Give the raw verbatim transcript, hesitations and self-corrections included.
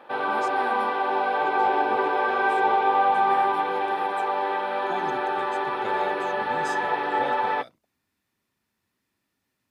Mais nada. Com os documentos preparados, o inicial volta ao banco.